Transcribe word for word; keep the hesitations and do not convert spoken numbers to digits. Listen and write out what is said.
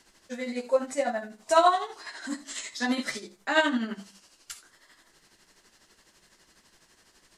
Je vais les compter en même temps. J'en ai pris un,